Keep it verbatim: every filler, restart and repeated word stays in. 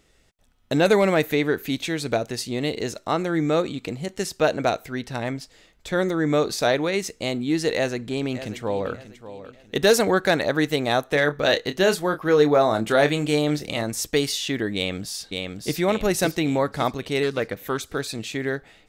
Another one of my favorite features about this unit is on the remote you can hit this button about three times, turn the remote sideways, and use it as a gaming as controller. A gaming controller. It doesn't work on everything out there, but it does work really well on driving games and space shooter games. games. If you want to play something more complicated like a first-person shooter,